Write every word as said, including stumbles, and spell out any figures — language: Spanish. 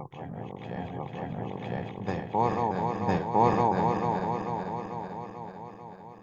de porro, de porro,